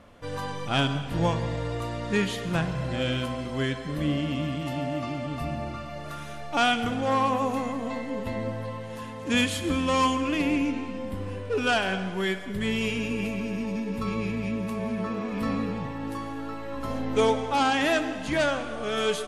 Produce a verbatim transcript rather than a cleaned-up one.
and walk this land with me, and walk this lonely land with me. Though I am just